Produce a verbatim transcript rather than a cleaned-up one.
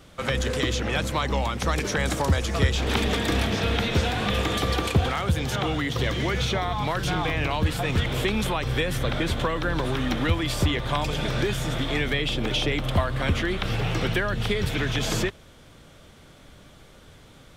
Of education. I mean, that's my goal. I'm trying to transform education. When I was in school, we used to have wood shop, marching band, and all these things. Things like this, like this program, are where you really see accomplishment. This is the innovation that shaped our country. But there are kids that are just sitting